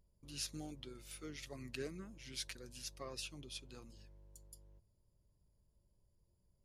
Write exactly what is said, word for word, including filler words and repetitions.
Arrondissement de Feuchtwangen jusqu'à la disparition de ce dernier.